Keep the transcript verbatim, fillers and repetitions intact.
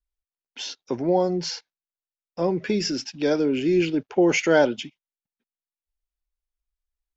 of one's own pieces together is usually poor strategy.